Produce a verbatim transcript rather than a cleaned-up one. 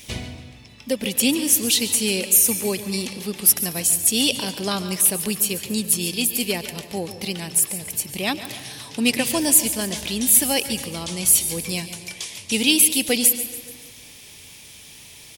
Добрый день, вы слушаете субботний выпуск новостей о главных событиях недели с девятого по тринадцатое октября. У микрофона Светлана Принцева и главное сегодня. Еврейские палестинцы